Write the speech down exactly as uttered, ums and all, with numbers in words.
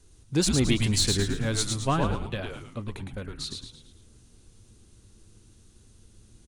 This, this may be considered, considered as the violent death of the Confederacy.